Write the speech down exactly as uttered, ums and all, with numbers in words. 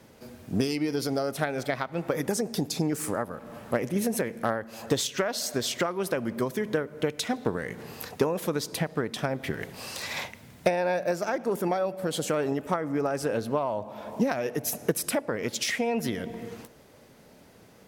Maybe there's another time that's going to happen, but it doesn't continue forever, right? These things are, are the stress, the struggles that we go through, they're, they're temporary. They're only for this temporary time period. And as I go through my own personal struggle, and you probably realize it as well, yeah, it's it's temporary, it's transient.